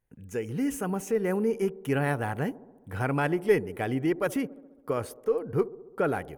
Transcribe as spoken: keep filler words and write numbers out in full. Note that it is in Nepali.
जहिले समस्या ल्याउने एक किरायादारलाई घर मालिकले निकालिदिएपछि कस्तो ढुक्क लाग्यो।